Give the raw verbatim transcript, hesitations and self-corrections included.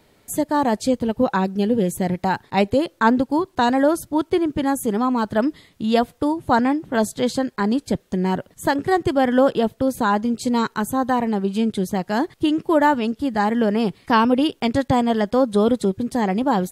దర్శక రచయితలకు ఆజ్ఞలు వేశారట. అయితే అందుకు తనలో స్ఫూర్తి నింపిన సినిమా మాత్రం F two fun and frustration అని చెప్తున్నారు. సంక్రాంతి బరిలో ఎఫ్ టూ సాధించిన అసాధారణ విజయం చూశాక కింగ్ కూడా వెంకీ దారిలోనే కామెడీ ఎంటర్టైనర్లతో జోరు చూపించాలని భావిస్తారు.